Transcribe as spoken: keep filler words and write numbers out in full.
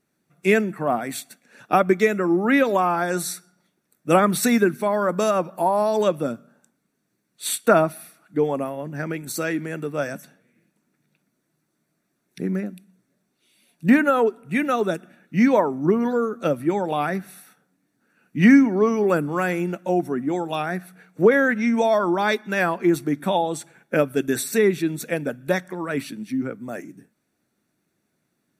in Christ, I began to realize that I'm seated far above all of the stuff going on. How many can say amen to that? Amen. Do you know, do you know that you are ruler of your life? You rule and reign over your life. Where you are right now is because of the decisions and the declarations you have made.